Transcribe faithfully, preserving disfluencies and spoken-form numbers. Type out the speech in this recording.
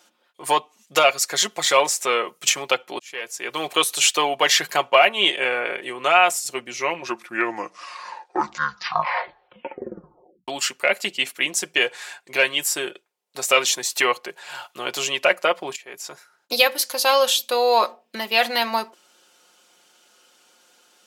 Вот, да, расскажи, пожалуйста, почему так получается. Я думаю просто, что у больших компаний э, и у нас, за рубежом уже примерно лучшей практики, и, в принципе, границы достаточно стерты. Но это же не так, да, получается? Я бы сказала, что, наверное, мой